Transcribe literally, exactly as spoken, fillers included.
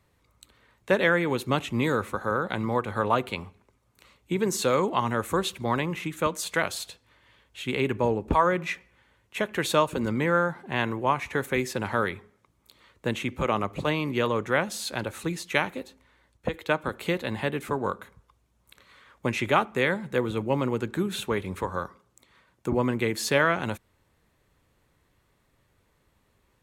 That area was much nearer for her and more to her liking. Even so, on her first morning, she felt stressed. She ate a bowl of porridge, checked herself in the mirror, and washed her face in a hurry. Then she put on a plain yellow dress and a fleece jacket, picked up her kit, and headed for work. When she got there, there was a woman with a goose waiting for her. The woman gave Sarah an